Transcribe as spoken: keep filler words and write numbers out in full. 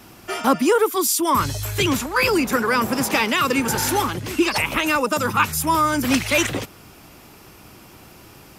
A beautiful swan. Things really turned around for this guy now that he was a swan. He got to hang out with other hot swans and eat cake.